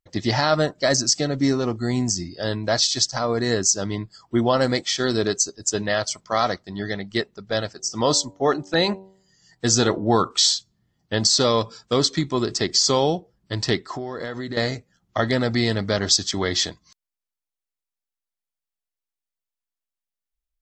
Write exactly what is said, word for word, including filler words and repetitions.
If you haven't, guys, it's going to be a little greensy, and that's just how it is. I mean, we want to make sure that it's it's a natural product and you're going to get the benefits. The most important thing is that it works. And so those people that take Soul and take Core every day are going to be in a better situation.